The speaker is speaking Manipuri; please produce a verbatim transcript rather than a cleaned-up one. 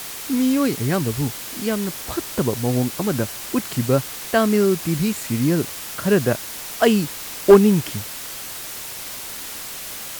ꯃꯤꯑꯣꯏ ꯑꯌꯥꯝꯕꯕꯨ ꯌꯥꯝꯅ ꯐꯠꯇꯕ ꯃꯑꯣꯡ ꯑꯃꯗ ꯎꯠꯈꯤꯕ ꯇꯥꯃꯤꯜ ꯇꯤ ꯚꯤ ꯁꯤꯔꯤꯌꯦꯜ ꯈꯔꯗ ꯑꯩ ꯑꯣꯅꯤꯡꯈꯤ꯫